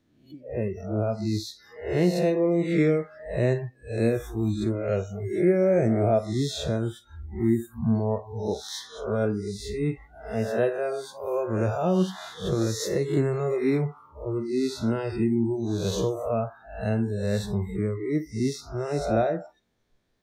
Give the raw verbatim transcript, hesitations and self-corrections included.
hey, you have this main table here and def with your element here, and you have this shelf with more books. Well, you can see nice items all over the house. So let's take in another view of this nice living room with a sofa and the desk here with this nice light.